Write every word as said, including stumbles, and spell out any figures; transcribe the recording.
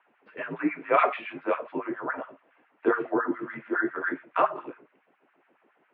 and leave the oxygens out floating around. Therefore, it would read very, very output.